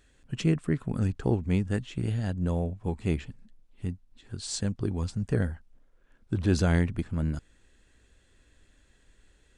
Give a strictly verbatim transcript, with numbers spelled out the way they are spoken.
But she had frequently told me that she had no vocation. It just simply wasn't there. The desire to become a nun.